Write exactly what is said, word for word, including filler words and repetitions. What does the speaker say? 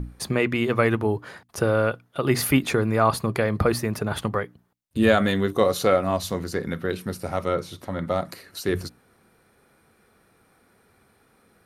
may be available to at least feature in the Arsenal game post the international break? Yeah, I mean, we've got a certain Arsenal visit in the bridge. Mister Havertz is coming back. See if there's